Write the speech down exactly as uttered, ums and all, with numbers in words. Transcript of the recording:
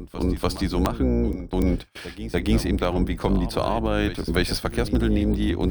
und was die so machen. Und da ging es eben darum, wie kommen die zur Arbeit, welches Verkehrsmittel nehmen die und